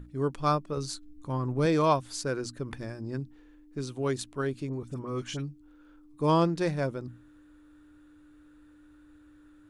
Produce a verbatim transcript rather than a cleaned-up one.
"Your papa's gone way off," said his companion, his voice breaking with emotion. "Gone to heaven."